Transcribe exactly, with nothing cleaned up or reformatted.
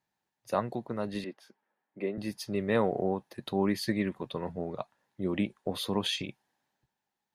残酷な事実、現実に目を覆って通り過ぎることのほうが、より恐ろしい。